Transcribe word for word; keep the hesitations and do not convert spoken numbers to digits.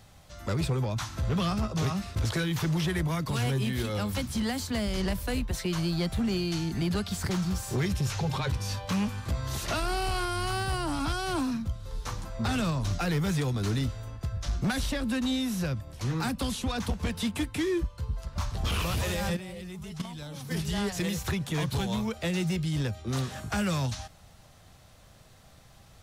Bah oui, sur le bras. Le bras, bras. Oui. Parce qu'elle lui fait bouger les bras quand ouais, je mets et du... Puis, euh... en fait, il lâche la, la feuille parce qu'il y a tous les, les doigts qui se raidissent. Oui, qui se contractent. Mmh. Ah, ah, ah. Alors, allez, vas-y Romanoli. Ma chère Denise, mmh. attention à ton petit cucu. Bon, elle, est, elle, est, elle est débile, hein, je vous dis. C'est Mistrik qui répond. Entre nous, elle est débile. Mmh. Alors...